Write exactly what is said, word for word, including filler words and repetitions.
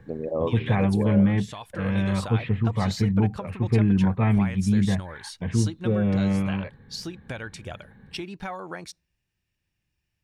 اخش على جوجل ماب، اخش اشوف على الفيسبوك، اشوف المطاعم الجديده، اشوف